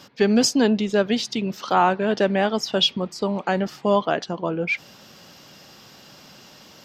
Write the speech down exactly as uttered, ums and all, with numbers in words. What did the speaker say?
Wir müssen in dieser wichtigen Frage der Meeresverschmutzung eine Vorreiterrolle spielen.